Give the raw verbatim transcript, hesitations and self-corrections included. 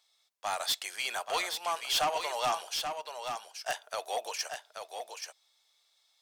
Παρασκευή είναι απόγευμα, Σάββατον ο γάμος. Ε, εγώ κόκκοσα.